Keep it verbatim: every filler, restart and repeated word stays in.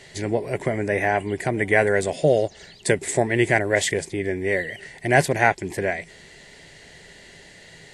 You know, what equipment they have, and we come together as a whole to perform any kind of rescue that's needed in the area. And that's what happened today.